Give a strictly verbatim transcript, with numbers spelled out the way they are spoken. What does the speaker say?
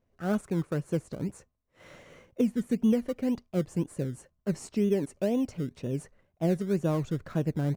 asking for assistance is the significant absences of students and teachers as a result of COVID nineteen.